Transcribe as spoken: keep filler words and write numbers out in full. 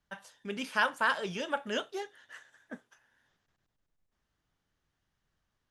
Mình đi khám phá ở dưới mặt nước chứ.